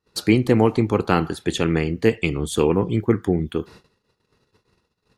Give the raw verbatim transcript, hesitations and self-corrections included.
La spinta è molto importante specialmente, e non solo, in quel punto.